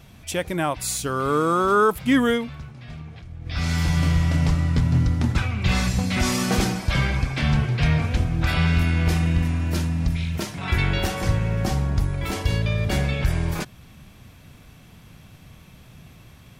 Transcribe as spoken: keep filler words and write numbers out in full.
checking out Surf Guru.